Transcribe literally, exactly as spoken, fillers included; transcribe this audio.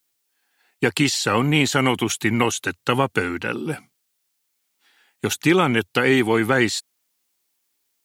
ja kissa on niin sanotusti nostettava pöydälle. Jos tilannetta ei voi väistää,